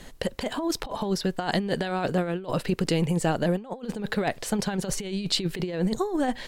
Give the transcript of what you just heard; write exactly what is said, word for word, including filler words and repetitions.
pit, pit holes, potholes with that, in that there are there are a lot of people doing things out there, and not all of them are correct. Sometimes I'll see a YouTube video and think, oh, they're